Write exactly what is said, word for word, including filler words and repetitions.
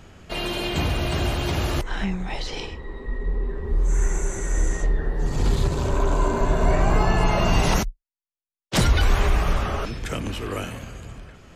I'm ready. It comes around.